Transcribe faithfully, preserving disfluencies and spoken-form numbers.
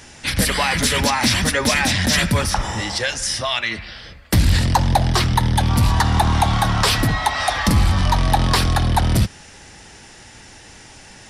Pretty white, pretty white, pretty white, and pussy just funny.